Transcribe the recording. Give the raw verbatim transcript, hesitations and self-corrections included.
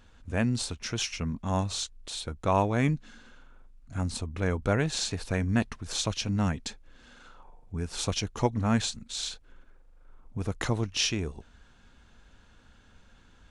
Then Sir Tristram asked Sir Gawaine and Sir Bleoberis if they met with such a knight, with such a cognizance, with a covered shield.